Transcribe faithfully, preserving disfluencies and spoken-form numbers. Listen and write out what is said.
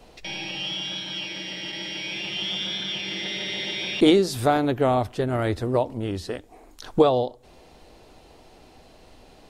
Is Van der Graaf generator rock music? Well,